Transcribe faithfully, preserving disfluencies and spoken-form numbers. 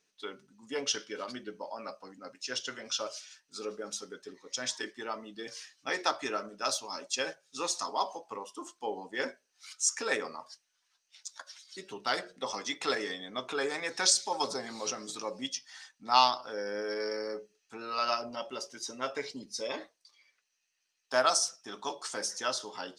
większe piramidy, bo ona powinna być jeszcze większa. Zrobiłem sobie tylko część tej piramidy. No i ta piramida, słuchajcie, została po prostu w połowie sklejona. I tutaj dochodzi klejenie. No klejenie też z powodzeniem możemy zrobić na, yy, na plastyce, na technice. Teraz tylko kwestia, słuchajcie,